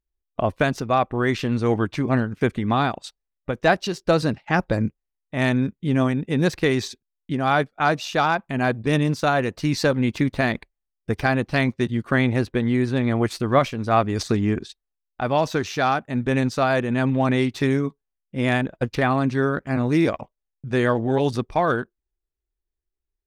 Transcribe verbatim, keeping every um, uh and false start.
offensive operations over two hundred fifty miles. But that just doesn't happen. And, you know, in, in this case, you know, I've, I've shot and I've been inside a T seventy-two tank, the kind of tank that Ukraine has been using and which the Russians obviously use. I've also shot and been inside an M one A two and a Challenger and a Leo. They are worlds apart.